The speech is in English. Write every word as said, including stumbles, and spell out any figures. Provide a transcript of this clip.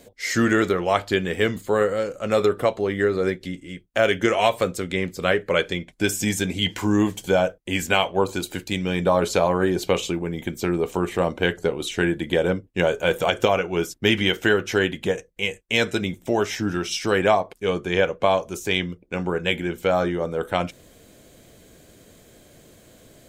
shooter. They're locked into him for a, another couple of years. I think he, he had a good offensive game tonight, but I think this season he proved that he's not worth his fifteen million dollars salary, especially when you consider the first round pick that was traded to get him. You know, I, I, I thought it was maybe a fair trade to get a- Anthony for Schroeder straight up. You know, they had about the same number of negative value on their contract.